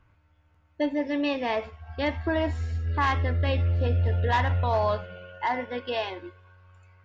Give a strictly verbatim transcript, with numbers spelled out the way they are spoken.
Within a minute, Minneapolis had deflated the Banana Bowl, ending the game.